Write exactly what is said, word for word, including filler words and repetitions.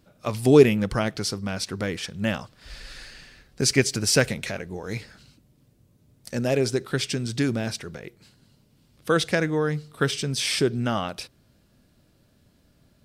avoiding the practice of masturbation. Now, this gets to the second category, and that is that Christians do masturbate. First category, Christians should not